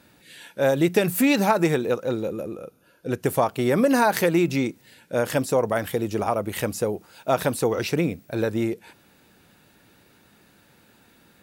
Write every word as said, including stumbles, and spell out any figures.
لتنفيذ هذه الاتفاقية، منها خليجي خمسة وأربعين، خليج العربي خمسة وعشرين الذي